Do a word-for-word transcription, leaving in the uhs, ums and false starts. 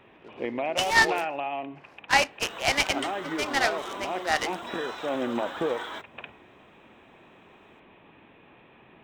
They might have nylon. I and, and, and this is the thing that I was thinking about. I, I carry some in my cup.